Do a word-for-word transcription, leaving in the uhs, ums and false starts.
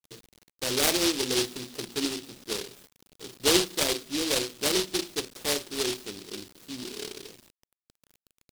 bilateral relations continue to grow, as both sides realize benefits of cooperation in key areas.